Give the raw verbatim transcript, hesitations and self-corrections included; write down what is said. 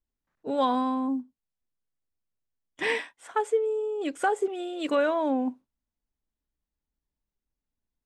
우와. 사시미, 육사시미 이거요?